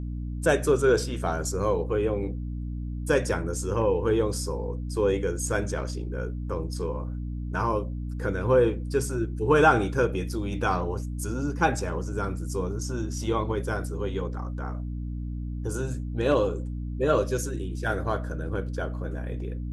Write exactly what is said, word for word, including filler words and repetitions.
在做这个戏法的时候，我会用在讲的时候，我会用手做一个三角形的动作，然后可能会就是不会让你特别注意到，我只是看起来我是这样子做，就是希望会这样子会诱导到，可是没有没有就是影像的话，可能会比较困难一点。